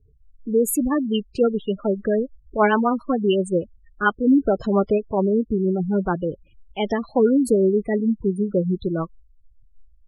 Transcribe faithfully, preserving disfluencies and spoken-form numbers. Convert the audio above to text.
বেছিভাগ বিত্তীয় বিশেষজ্ঞই পৰামৰ্শ দিয়ে যে আপুনি প্ৰথমতে কমেও তিনি মাহৰ বাবে এটা সৰু জৰুৰীকালীন পুঁজি গঢ়ি তোলক।